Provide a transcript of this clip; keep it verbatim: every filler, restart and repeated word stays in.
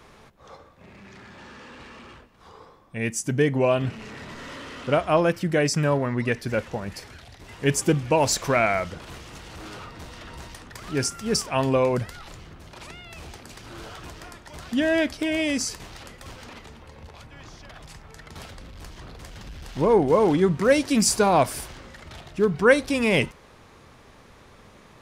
It's the big one. But I'll let you guys know when we get to that point. It's the boss crab. Just, just unload. Yeah, keys! Whoa, whoa, you're breaking stuff! You're breaking it!